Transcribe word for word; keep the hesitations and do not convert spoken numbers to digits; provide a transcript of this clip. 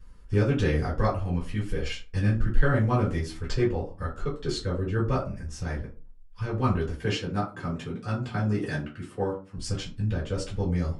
The other day I brought home a few fish, and in preparing one of these for table, our cook discovered your button inside it. I wonder the fish had not come to an untimely end before from such an indigestible meal.